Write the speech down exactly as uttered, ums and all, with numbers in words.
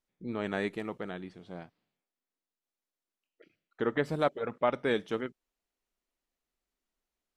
no hay nadie quien lo penalice. O sea, creo que esa es la peor parte del choque.